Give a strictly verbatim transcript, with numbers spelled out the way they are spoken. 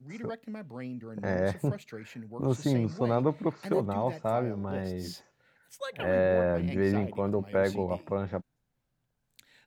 Redirecting my brain during moments É, of frustration works the assim, não same sou way, nada and then do profissional, that sabe? via lists. Mas It's like I reward é, my de vez em anxiety quando with eu my pego a O C D. prancha